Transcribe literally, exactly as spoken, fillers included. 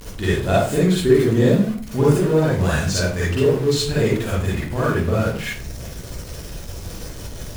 Did that thing speak again? With a wry glance at the guiltless fate of the departed Budge.